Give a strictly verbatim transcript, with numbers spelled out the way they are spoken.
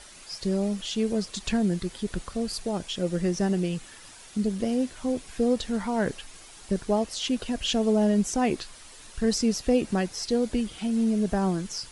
Still, she was determined to keep a close watch over his enemy, and a vague hope filled her heart that whilst she kept Chauvelin in sight, Percy's fate might still be hanging in the balance.